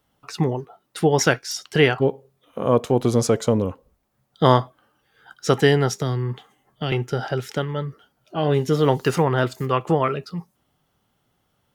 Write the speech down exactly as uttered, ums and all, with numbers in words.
mål. två sex, tre. Ja, tvåtusensexhundra. Ja, så att det är nästan, ja, inte hälften, men ja, inte så långt ifrån hälften du har kvar liksom.